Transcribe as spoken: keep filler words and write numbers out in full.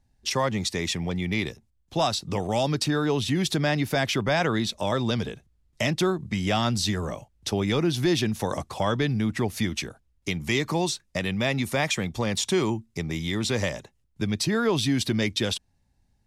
charging station when you need it. Plus, the raw materials used to manufacture batteries are limited. Enter Beyond Zero, Toyota's vision for a carbon-neutral future. In vehicles and in manufacturing plants, too, in the years ahead. The materials used to make just